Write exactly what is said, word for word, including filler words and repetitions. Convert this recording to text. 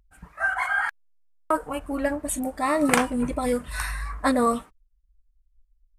May kulang pa sa mukha nyo kung hindi pa kayo, ano,